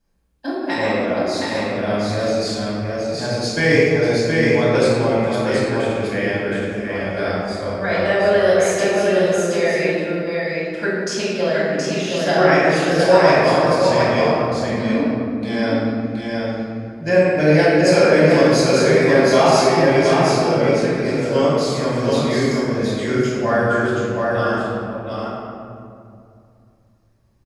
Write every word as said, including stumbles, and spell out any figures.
So that's so it has it has a s it has a space, but anyone doesn't wanna mistake Christian band or anything like that, so Right, that really, like, sticks you into a very particular niche Right, so it's it's more like art, same deal, same deal, and and then but he had this other influences, so he had gospel music, gospel music influence from his youth, from his youth, choir church choir um, whatnot.